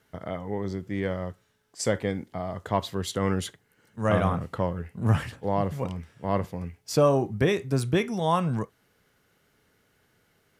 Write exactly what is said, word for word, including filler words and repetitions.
uh, what was it? The uh, second uh, Cops versus Stoners right uh, on card. Right. A lot of fun. A lot of fun. So big, does Big Lawn